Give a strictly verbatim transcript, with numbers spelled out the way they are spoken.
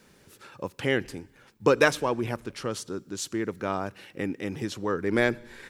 of parenting. But that's why we have to trust the, the Spirit of God and, and His Word. Amen?